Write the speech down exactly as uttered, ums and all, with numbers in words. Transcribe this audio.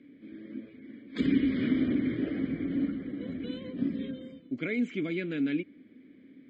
Украинский военный аналитик